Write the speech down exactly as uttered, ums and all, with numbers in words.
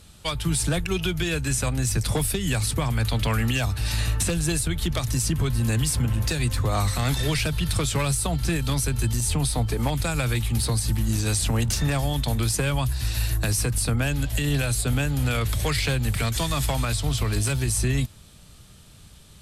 Bonjour à tous. L'Aglo deux B a décerné ses trophées hier soir, mettant en lumière celles et ceux qui participent au dynamisme du territoire. Un gros chapitre sur la santé dans cette édition santé mentale avec une sensibilisation itinérante en Deux-Sèvres cette semaine et la semaine prochaine. Et puis un temps d'information sur les A V C.